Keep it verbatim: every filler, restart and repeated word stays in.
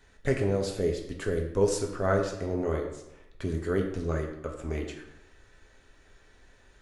Paganel's face betrayed both surprise and annoyance, to the great delight of the Major.